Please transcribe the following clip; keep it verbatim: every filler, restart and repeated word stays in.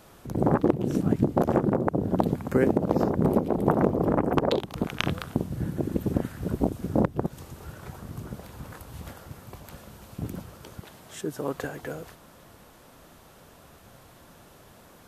It's like bricks. Shit's all tagged up.